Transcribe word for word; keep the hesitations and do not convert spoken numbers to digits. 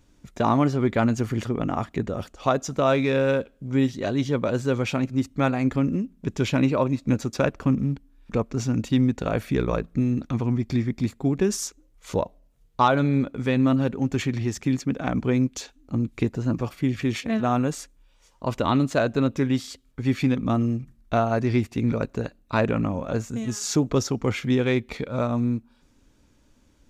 Damals habe ich gar nicht so viel drüber nachgedacht. Heutzutage würde ich ehrlicherweise wahrscheinlich nicht mehr allein gründen, wird wahrscheinlich auch nicht mehr zu zweit gründen. Ich glaube, dass ein Team mit drei, vier Leuten einfach wirklich, wirklich gut ist. Vor allem, wenn man halt unterschiedliche Skills mit einbringt, dann geht das einfach viel, viel schneller alles. Auf der anderen Seite natürlich, wie findet man äh, die richtigen Leute? I don't know. Also es ja. ist super, super schwierig. Ähm,